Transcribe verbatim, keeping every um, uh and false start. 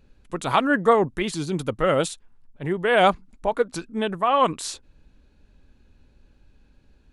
puts a hundred gold pieces into the purse, and Hubert pockets it in advance.